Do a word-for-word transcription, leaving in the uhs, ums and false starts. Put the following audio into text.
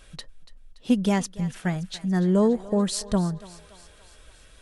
he gasped in French in a low, hoarse tone.